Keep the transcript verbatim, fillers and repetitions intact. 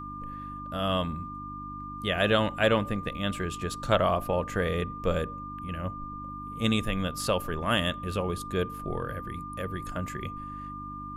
Um, yeah, I don't I don't think the answer is just cut off all trade, but, you know, anything that's self-reliant is always good for every every country.